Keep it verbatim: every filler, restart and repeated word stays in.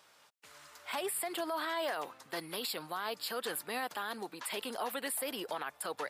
Hey Central Ohio! The nationwide Children's Marathon will be taking over the city on October